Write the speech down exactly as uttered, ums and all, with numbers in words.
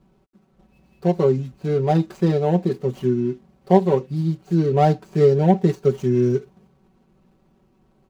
トゾ イーツー マイク性能テスト中。トゾ イーツー マイク性能テスト中。